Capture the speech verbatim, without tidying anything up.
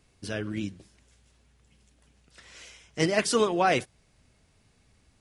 as I read. An excellent wife